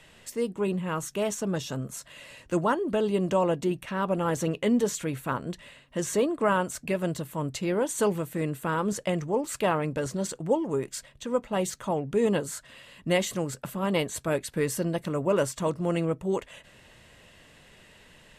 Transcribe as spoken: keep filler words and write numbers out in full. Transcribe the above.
their greenhouse gas emissions. The one billion dollars Decarbonising Industry Fund has seen grants given to Fonterra, Silver Fern Farms and wool scouring business Woolworks to replace coal burners. National's finance spokesperson Nicola Willis told Morning Report